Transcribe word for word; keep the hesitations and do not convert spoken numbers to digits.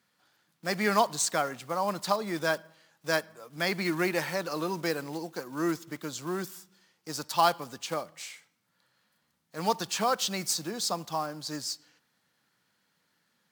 Maybe you're not discouraged, but I want to tell you that, that maybe you read ahead a little bit and look at Ruth, because Ruth is a type of the church. And what the church needs to do sometimes is